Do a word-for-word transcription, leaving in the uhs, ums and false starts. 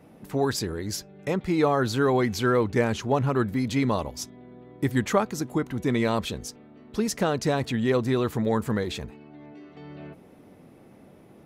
four series, M P R zero eight zero dash one hundred V G models. If your truck is equipped with any options, please contact your Yale dealer for more information.